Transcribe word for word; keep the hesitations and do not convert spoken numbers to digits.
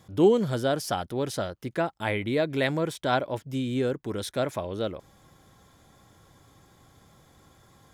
दोन हजार सात वर्सा तिका idea glamour star of the year पुरस्कार फावो जालो.